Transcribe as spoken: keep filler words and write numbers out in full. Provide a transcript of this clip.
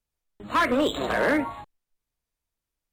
Pardon me, sir.